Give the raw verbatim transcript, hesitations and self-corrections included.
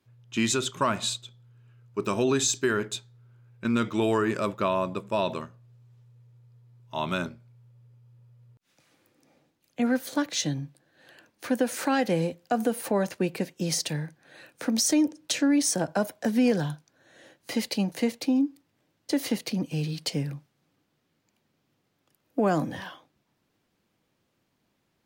Jesus Christ, with the Holy Spirit, in the glory of God the Father. Amen. A reflection for the Friday of the fourth week of Easter from Saint Teresa of Avila, fifteen fifteen to fifteen eighty-two. Well now,